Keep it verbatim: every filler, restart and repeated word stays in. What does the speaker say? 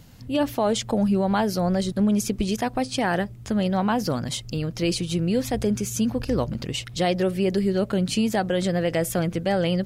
E a foz com o rio Amazonas, no município de Itacoatiara, também no Amazonas, em um trecho de mil e setenta e cinco quilômetros. Já a hidrovia do Rio Tocantins abrange a navegação entre Belém, no